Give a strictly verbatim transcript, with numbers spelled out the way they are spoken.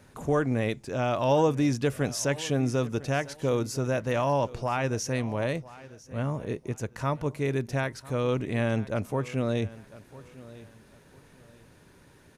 coordinate uh, all of these different sections of the tax code so that they all apply the same way. Well, it, it's a complicated tax code, and unfortunately,